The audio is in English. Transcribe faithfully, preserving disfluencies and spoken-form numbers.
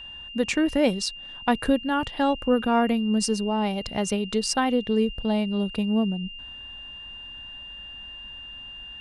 The truth is, I could not help regarding Missus Wyatt as a decidedly plain-looking woman.